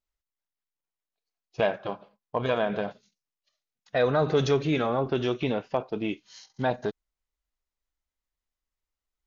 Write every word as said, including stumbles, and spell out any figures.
Certo, ovviamente. È un altro giochino, un altro giochino è fatto di mettere